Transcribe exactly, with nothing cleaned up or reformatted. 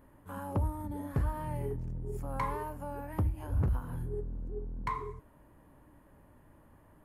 I wanna hide forever in your heart.